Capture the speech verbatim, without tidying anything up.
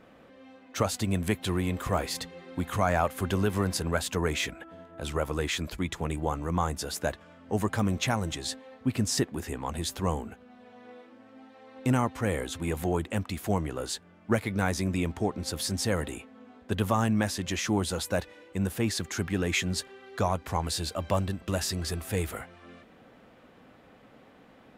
Trusting in victory in Christ, we cry out for deliverance and restoration, as Revelation three twenty-one reminds us that, overcoming challenges, we can sit with Him on His throne. In our prayers, we avoid empty formulas, recognizing the importance of sincerity. The divine message assures us that, in the face of tribulations, God promises abundant blessings and favor.